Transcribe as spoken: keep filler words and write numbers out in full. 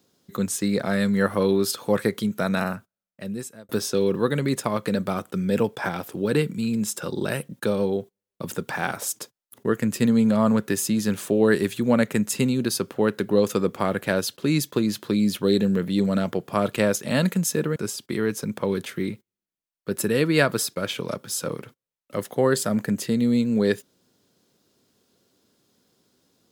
Frequency. I am your host, Jorge Quintana. And this episode, we're going to be talking about the middle path, what it means to let go of the past. We're continuing on with this season four. If you want to continue to support the growth of the podcast, please, please, please rate and review on Apple Podcasts and consider the spirits and poetry. But today we have a special episode. Of course, I'm continuing with